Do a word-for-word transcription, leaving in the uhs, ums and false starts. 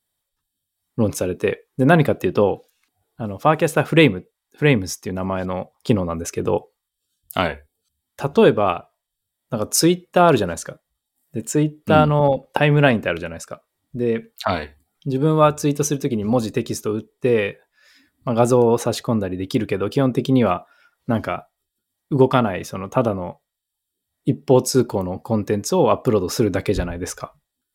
ローンチされて、で、何かっていうと、あの、ファーキャスターフレーム、フレームズっていう名前の機能なんですけど、はい。例えば、なんかツイッターあるじゃないですか。で、ツイッターのタイムラインってあるじゃないですか。うん、で、はい。自分はツイートするときに文字テキストを打って、まあ、画像を差し込んだりできるけど、基本的にはなんか動かない、そのただの一方通行のコンテンツをアップロードするだけじゃないですか。